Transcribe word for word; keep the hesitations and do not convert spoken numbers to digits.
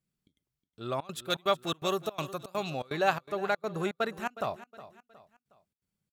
Launch କରିବା ପୂର୍ବରୁ ତ ଅନ୍ତତଃ ମଇଳା ହାତଗୁଡ଼ାକ ଧୋଇ ପାରିଥାନ୍ତ ।